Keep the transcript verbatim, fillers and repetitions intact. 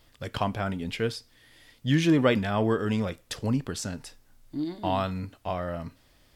like compounding interest. Usually right now we're earning like twenty percent mm. on our um,